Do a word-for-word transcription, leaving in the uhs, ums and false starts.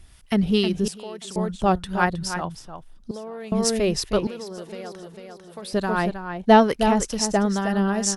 And he, this gorgeous one, thought to hide himself, lowering his face, but little availed him. For said I, Thou that castest down thine eyes,